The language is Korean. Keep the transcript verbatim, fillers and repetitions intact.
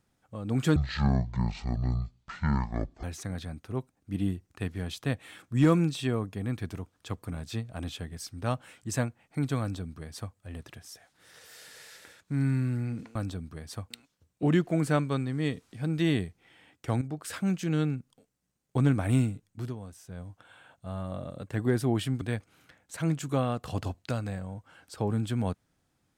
어, 농촌 지역에서는 피해가 발생하지 않도록 미리 대비하시되 위험 지역에는 되도록 접근하지 않으셔야겠습니다. 이상 행정안전부에서 알려드렸어요. 음, 안전부에서 오육공삼 번님이 현디 경북 상주는 오늘 많이 무더웠어요. 아, 대구에서 오신 분인데 상주가 더 덥다네요. 서울은 좀 어...